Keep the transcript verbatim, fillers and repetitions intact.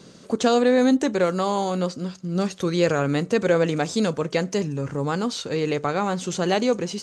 He escuchado brevemente, pero no, no, no, no estudié realmente, pero me lo imagino, porque antes los romanos eh, le pagaban su salario precisamente